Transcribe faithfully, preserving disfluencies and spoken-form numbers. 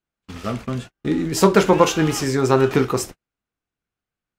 Zamknąć. I są też poboczne misje związane tylko z tym.